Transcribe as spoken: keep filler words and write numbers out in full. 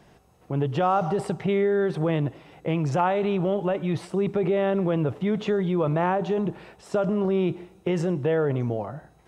When the job disappears, when anxiety won't let you sleep again, when the future you imagined suddenly isn't there anymore.